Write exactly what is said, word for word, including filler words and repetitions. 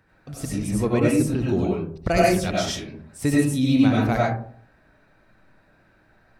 Subsidies have a very simple goal: price reduction. Since E V manufact-